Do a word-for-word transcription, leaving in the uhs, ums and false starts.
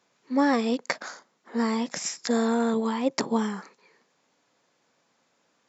Mike likes the white one.